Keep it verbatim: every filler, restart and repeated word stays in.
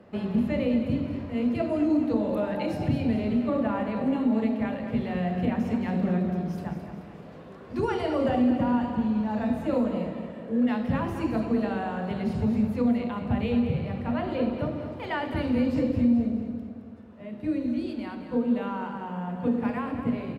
differenti, eh, che ha voluto eh, esprimere e ricordare un amore che ha, che, che ha segnato l'artista. Due le modalità di narrazione, una classica, quella dell'esposizione a parete e a cavalletto, e l'altra invece più, eh, più in linea con la, col carattere